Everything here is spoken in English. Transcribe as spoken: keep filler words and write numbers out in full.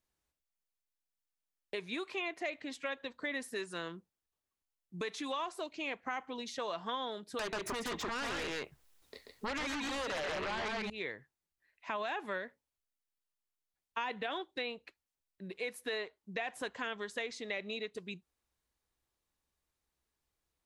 If you can't take constructive criticism, but you also can't properly show a home to a potential client, what are you good at? Why are you here? However, I don't think it's the that's a conversation that needed to be